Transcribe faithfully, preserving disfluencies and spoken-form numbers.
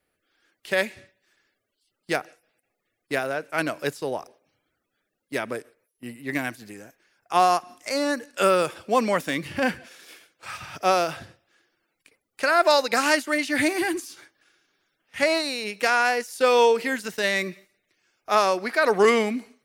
Okay? Yeah. Yeah, that I know. It's a lot. Yeah, but you're going to have to do that. Uh, and uh, one more thing. uh, can I have all the guys raise your hands? Hey, guys, so here's the thing. Uh, we've got a room